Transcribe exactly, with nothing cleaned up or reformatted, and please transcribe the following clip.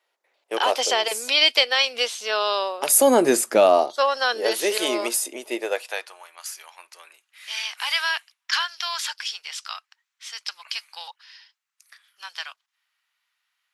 よかったです。私あれ見れてないんですよ。あ、そうなんですか。そうなんですよ。いや、ぜひ 見, 見ていただきたいと思いますよ、本当に。えー、あれは感動作品ですか？それとも結構なんだろう、